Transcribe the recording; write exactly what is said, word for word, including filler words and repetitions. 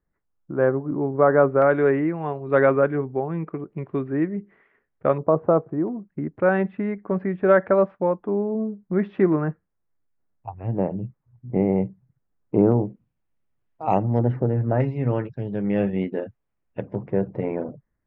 Leva o- os agasalhos aí, um- uns agasalhos bons, inclu- inclusive, pra não passar frio e pra gente conseguir tirar aquelas fotos no estilo, né? É verdade. É, eu, ah, uma das coisas mais irônicas da minha vida é porque eu tenho